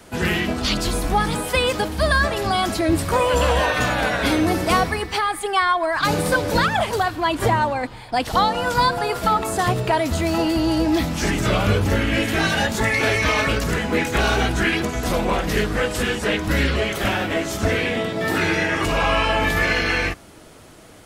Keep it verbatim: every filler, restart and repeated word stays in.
I just want to see the floating lanterns gleam. And with every passing hour, I'm so glad I left my tower. Like all you lovely folks, I've got a dream. She's got a dream, he's got a dream, they got a dream, we've got a dream. So what difference is it really, that is dream?